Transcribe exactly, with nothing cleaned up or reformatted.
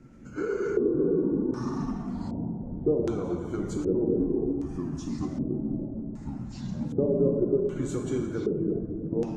Ça, on peut sortir de la voiture.